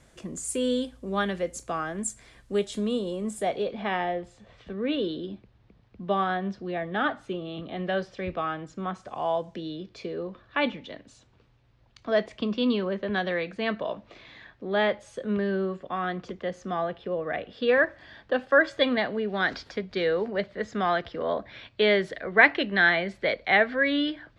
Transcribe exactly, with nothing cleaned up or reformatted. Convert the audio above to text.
can see one of its bonds, which means that it has three bonds we are not seeing, and those three bonds must all be two hydrogens. Let's continue with another example. Let's move on to this molecule right here. The first thing that we want to do with this molecule is recognize that every